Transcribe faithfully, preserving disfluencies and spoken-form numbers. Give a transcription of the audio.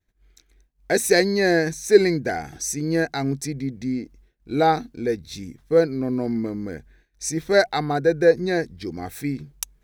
Esia nye silinda si nye aŋutiɖiɖi la le dzi ƒe nɔnɔme me si ƒe amadede nye dzomafi.